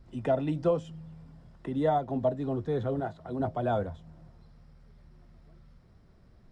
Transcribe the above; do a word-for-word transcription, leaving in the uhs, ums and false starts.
Y Carlitos, quería compartir con ustedes algunas, algunas palabras.